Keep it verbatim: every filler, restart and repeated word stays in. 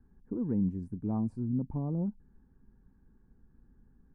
Who arranges the glasses in the parlour?